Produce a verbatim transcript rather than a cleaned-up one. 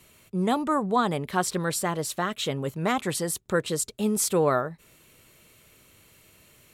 Number one in customer satisfaction with mattresses purchased in-store.